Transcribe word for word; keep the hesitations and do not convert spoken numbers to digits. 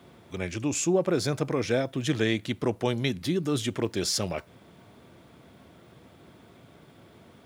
Rio Grande do Sul apresenta projeto de lei que propõe medidas de proteção a